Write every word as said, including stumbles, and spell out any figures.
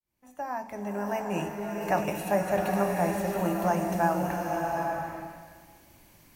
Da ganddyn nhw eleni gael effaith ar gefnogaeth y ddwy blaid fawr.